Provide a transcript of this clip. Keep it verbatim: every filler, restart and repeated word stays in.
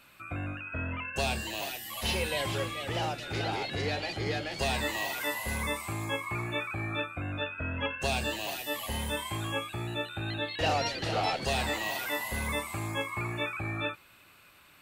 Bad man, kill every blood blood. Hear me, hear me. Bad man, bad man, blood blood. Bad man.